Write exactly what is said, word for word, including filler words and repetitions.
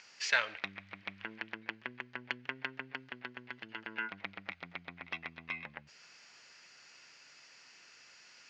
Sound.